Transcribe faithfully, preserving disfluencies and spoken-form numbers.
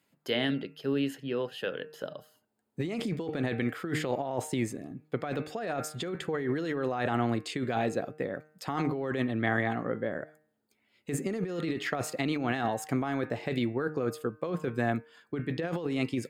damned Achilles heel showed itself. The Yankee bullpen had been crucial all season, but by the playoffs, Joe Torre really relied on only two guys out there, Tom Gordon and Mariano Rivera. His inability to trust anyone else, combined with the heavy workloads for both of them, would bedevil the Yankees'